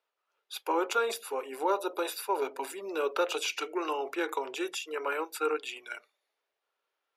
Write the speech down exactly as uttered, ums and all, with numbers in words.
Społeczeństwo i władze państwowe powinny otaczać szczególną opieką dzieci nie mające rodziny